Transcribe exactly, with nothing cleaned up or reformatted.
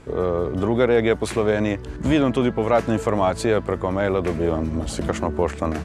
druga regija po Sloveniji. Vidim tudi povratne informacije, preko maila dobivam, si kakšno poštane.